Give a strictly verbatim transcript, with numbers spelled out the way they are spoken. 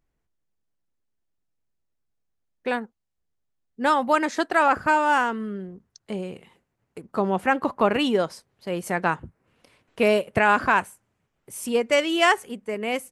claro. No, bueno, yo trabajaba mm, eh, como francos corridos, se dice acá, que trabajás siete días y tenés